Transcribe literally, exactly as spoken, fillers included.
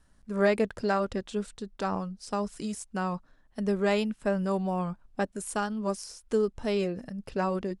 The ragged cloud had drifted down southeast now, and the rain fell no more, but the sun was still pale and clouded